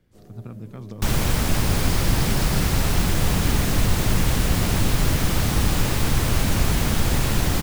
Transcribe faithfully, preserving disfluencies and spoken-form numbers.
Tak naprawdę każda osoba...